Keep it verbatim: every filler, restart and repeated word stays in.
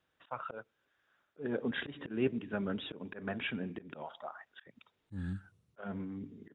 einfache äh, und schlichte Leben dieser Mönche und der Menschen in dem Dorf da einfängt. Mhm. Ähm,